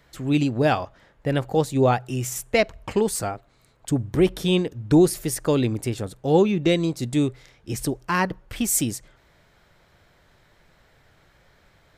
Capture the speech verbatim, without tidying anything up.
really well, then of course you are a step closer to breaking those physical limitations. All you then need to do is to add pieces